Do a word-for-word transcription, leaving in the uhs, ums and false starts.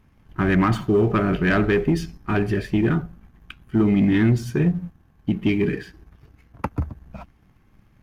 Además jugó para el Real Betis, Al-Jazira, Fluminense y Tigres.